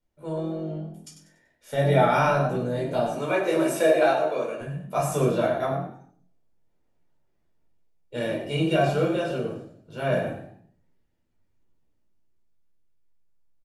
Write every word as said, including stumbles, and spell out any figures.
Com feriado, né, e tal. Você não vai ter mais feriado agora, né? Passou já, acabou. É, quem viajou, viajou. Já era.